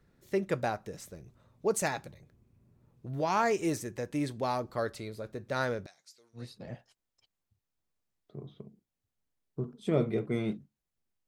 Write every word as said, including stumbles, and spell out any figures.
Think about this thing. What's happening? Why is it that these wild card teams like the Diamondbacks, the ですね。そうそう。こっちは逆に